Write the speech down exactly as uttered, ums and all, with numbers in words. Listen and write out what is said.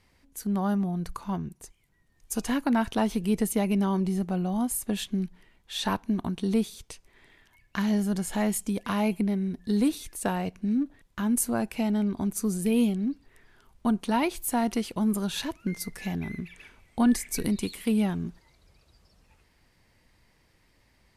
zu Neumond kommt. Zur Tag- und Nachtgleiche geht es ja genau um diese Balance zwischen Schatten und Licht. Also das heißt, die eigenen Lichtseiten anzuerkennen und zu sehen und gleichzeitig unsere Schatten zu kennen und zu integrieren.